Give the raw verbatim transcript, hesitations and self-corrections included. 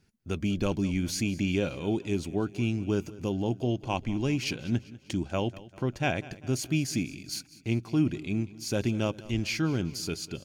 The B W C D O is working with the local population to help protect the species, including setting up insurance systems.